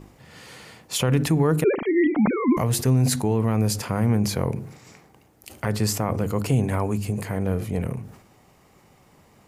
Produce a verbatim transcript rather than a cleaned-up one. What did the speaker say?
started to work. I was still in school around this time, and so I just thought, like, okay, now we can kind of, you know,